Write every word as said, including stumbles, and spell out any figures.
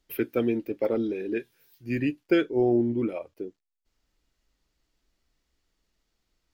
perfettamente parallele, diritte o ondulate.